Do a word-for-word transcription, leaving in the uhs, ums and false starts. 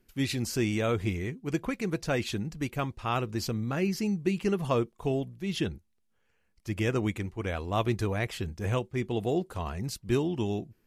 Vision C E O here with a quick invitation to become part of this amazing beacon of hope called Vision. Together we can put our love into action to help people of all kinds build or